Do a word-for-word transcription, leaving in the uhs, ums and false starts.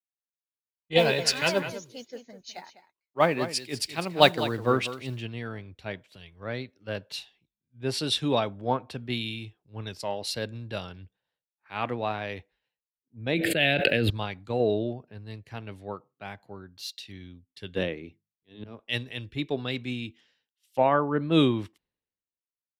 Yeah, And it it's kind kinda of just keeps us in check. right. It's it's kind of like a reversed engineering type thing, right? That this is who I want to be when it's all said and done. How do I make that as my goal and then kind of work backwards to today? You know, and and people may be far removed